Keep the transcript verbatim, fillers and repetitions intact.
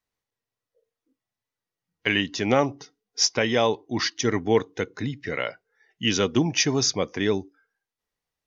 Лейтенант стоял у штирборта клипера и задумчиво смотрел